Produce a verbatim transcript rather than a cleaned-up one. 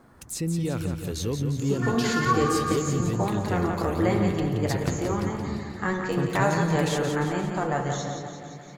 Zehn Jahre versorgen wir mit Stolz jeden Winkel der Ukraine. Problemi di migrazione anche in caso di aggiornamento alla versione.